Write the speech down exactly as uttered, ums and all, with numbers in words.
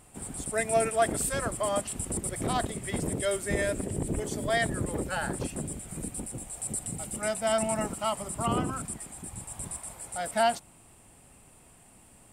spring-loaded like a center punch with a cocking piece that goes in, which the lanyard will attach. I thread that on over top of the primer. I attach